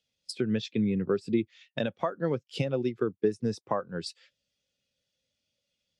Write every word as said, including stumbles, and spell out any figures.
Eastern Michigan University and a partner with Cantilever Business Partners.